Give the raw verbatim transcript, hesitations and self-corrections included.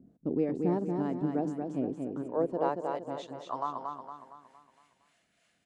but we are satisfied to rest the case on orthodox admissions alone.